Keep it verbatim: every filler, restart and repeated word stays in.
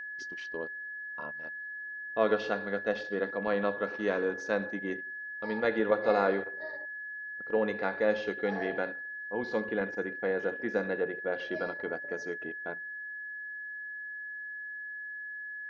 Krisztustól. Ámen. Hallgassák meg a testvérek a mai napra kijelölt szent igét, amint megírva találjuk a Krónikák első könyvében, a huszonkilencedik fejezet tizennegyedik versében a következőképpen.